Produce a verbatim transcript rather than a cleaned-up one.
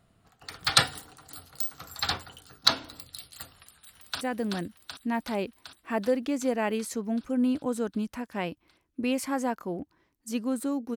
जादोंमोन, नाथाय हादोर गेजेरारि सुबुंफोरनि अजदनि थाखाय बे साजाखौ जिगुजौ